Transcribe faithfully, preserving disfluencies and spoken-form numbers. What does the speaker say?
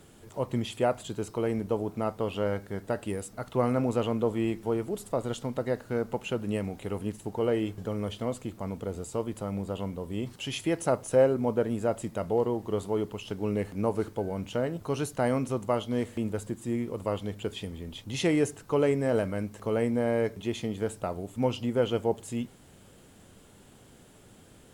o tym świadczy, to jest kolejny dowód na to, że tak jest. Aktualnemu zarządowi województwa, zresztą tak jak poprzedniemu kierownictwu Kolei Dolnośląskich, panu prezesowi, całemu zarządowi, przyświeca cel modernizacji taboru, rozwoju poszczególnych nowych połączeń, korzystając z odważnych inwestycji, odważnych przedsięwzięć. Dzisiaj jest kolejny element, kolejne dziesięć zestawów. Możliwe, że w opcji